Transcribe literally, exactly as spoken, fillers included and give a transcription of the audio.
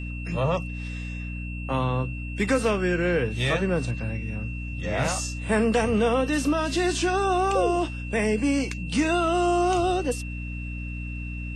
Uh-huh. Uh, because of you를 yeah. 사비면 잠깐 할게요. Yes. And I know this much is true, baby. You. That's